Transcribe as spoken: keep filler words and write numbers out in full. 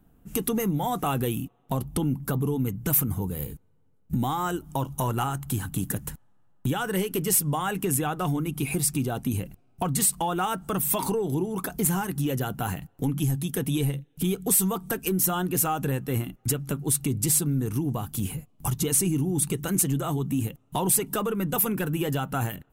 कि तुम्हें मौत आ गई और तुम कब्रों में दफन हो गए। माल और औलाद की हकीकत। याद रहे कि जिस माल के ज्यादा होने की हिर्स की जाती है और जिस औलाद पर फख्र गुरूर का इजहार किया जाता है, उनकी हकीकत यह है कि ये उस वक्त तक इंसान के साथ रहते हैं जब तक उसके जिस्म में रूह बाकी है, और जैसे ही रूह उसके तन से जुदा होती है और उसे कब्र में दफन कर दिया जाता है